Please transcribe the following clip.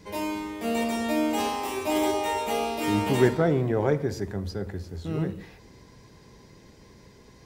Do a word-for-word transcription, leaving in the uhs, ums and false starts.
Vous ne pouvez pas ignorer que c'est comme ça que ça se jouait. Mmh.